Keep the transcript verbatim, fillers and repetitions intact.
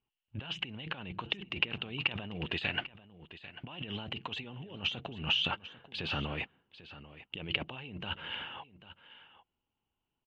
Dustin mekaanikko tytti kertoi ikävän uutisen. Vaidelaatikkosi on huonossa kunnossa, se sanoi. Ja mikä pahinta,